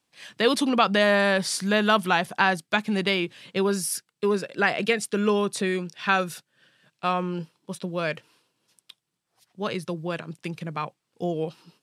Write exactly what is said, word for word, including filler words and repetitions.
They were talking about their, their love life as back in the day, it was it was like against the law to have, um, what's the word? What is the word I'm thinking about? Or